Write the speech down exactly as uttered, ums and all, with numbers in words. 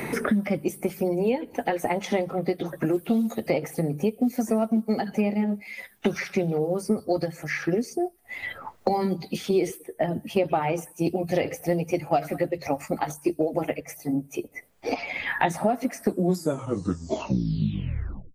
Fußkrankheit ist definiert als Einschränkung der Durchblutung der Extremitäten versorgenden Arterien durch Stenosen oder Verschlüssen. Und hier ist, äh, hierbei ist die untere Extremität häufiger betroffen als die obere Extremität. Als häufigste Ursache